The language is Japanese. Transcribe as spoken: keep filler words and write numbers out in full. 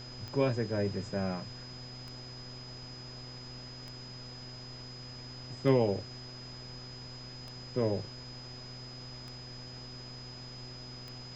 こう汗かいてさ、そう、そう。